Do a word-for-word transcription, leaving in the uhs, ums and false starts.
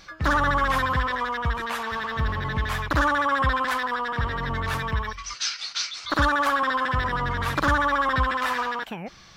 Curve.